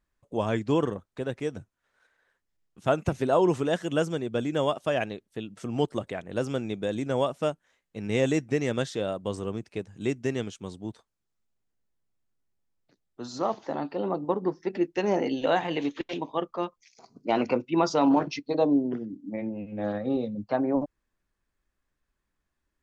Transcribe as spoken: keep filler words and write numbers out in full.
وهيضرك كده كده. فانت في الاول وفي الاخر لازم يبقى لينا وقفه، يعني في ال- في المطلق يعني لازم يبقى لينا وقفه، ان هي ليه الدنيا ماشيه بزراميط كده، ليه الدنيا مش مظبوطه. بالظبط. انا هكلمك برضو في فكره تانية، اللوائح اللي بيتم خارقه. يعني كان في مثلا ماتش كده من من آه، ايه من كام يوم،